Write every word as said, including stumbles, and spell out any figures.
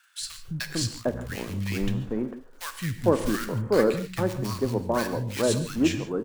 some excellent green paint, or if you prefer foot, I can give a bottle of red utilage.